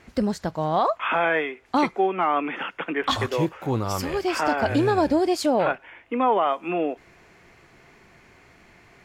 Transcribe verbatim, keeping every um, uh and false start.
降ってましたか？はい、結構な雨だったんですけど。結構な雨。そうでしたか、はい、今はどうでしょう？はい、今はもう